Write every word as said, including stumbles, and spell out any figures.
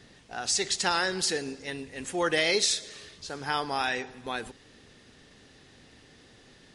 uh, six times in, in, in four days. Somehow my my